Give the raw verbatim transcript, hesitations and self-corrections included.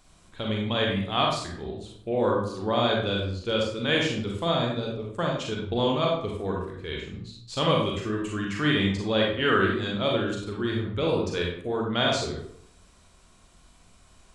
coming mighty obstacles, Forbes arrived at his destination to find that the French had blown up the fortifications, some of the troops retreating to Lake Erie and others to rehabilitate Fort Massacre.